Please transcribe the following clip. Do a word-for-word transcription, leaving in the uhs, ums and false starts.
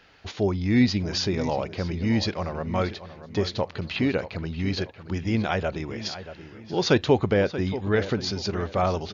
for using the C L I? Can we use it on a remote desktop computer? Can we use it within A W S? We'll also talk about the references that are available